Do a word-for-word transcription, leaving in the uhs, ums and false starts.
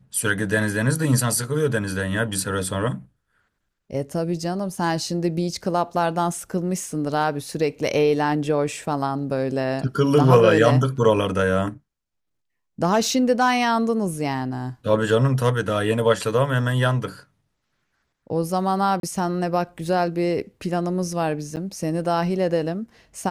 Sürekli deniz deniz de insan sıkılıyor denizden ya bir süre sonra. E tabii canım, sen şimdi beach club'lardan sıkılmışsındır abi, sürekli eğlence hoş falan böyle. Sıkıldık Daha valla, böyle yandık buralarda ya. daha şimdiden yandınız yani. Tabii canım, tabii daha yeni başladı ama hemen yandık. O zaman abi senle bak, güzel bir planımız var bizim. Seni dahil edelim.